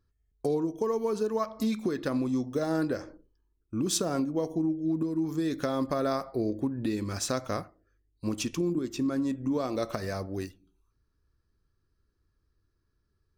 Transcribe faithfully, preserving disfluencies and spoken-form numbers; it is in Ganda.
Olukoloboze lwa Equator mu Uganda lusangibwa ku luguudo oluva e Kampala okudda e Masaka mu kitundu ekimanyiddwa nga Kayabwe.